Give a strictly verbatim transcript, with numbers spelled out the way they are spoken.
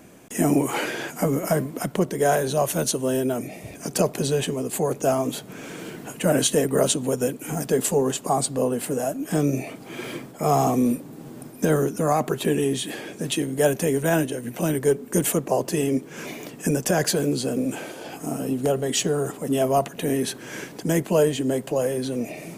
You know, I, I, I put the guys offensively in a, a tough position with the fourth downs, trying to stay aggressive with it. I take full responsibility for that. And um, there, there are opportunities that you've got to take advantage of. You're playing a good, good football team in the Texans, and uh, you've got to make sure when you have opportunities to make plays, you make plays. And